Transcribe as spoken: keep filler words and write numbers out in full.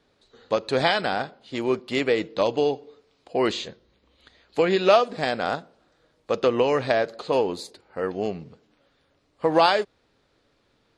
But to Hannah he would give a double portion. For he loved Hannah, but the Lord had closed her womb. Her rival